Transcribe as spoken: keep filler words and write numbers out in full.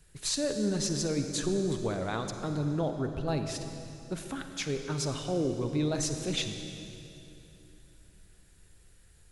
If certain necessary tools wear out and are not replaced, the factory as a whole will be less efficient.